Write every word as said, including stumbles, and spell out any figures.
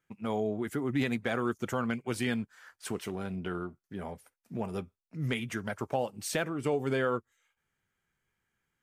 know if it would be any better if the tournament was in Switzerland or, you know, one of the major metropolitan centers over there.